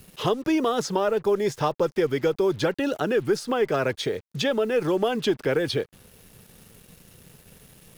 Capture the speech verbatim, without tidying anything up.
હમ્પીમાં સ્મારકોની સ્થાપત્ય વિગતો જટિલ અને વિસ્મયકારક છે, જે મને રોમાંચિત કરે છે.